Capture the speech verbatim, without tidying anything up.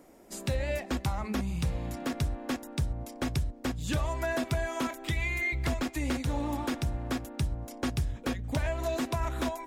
Stay a mí. Yo me veo aquí contigo. Recuerdos bajo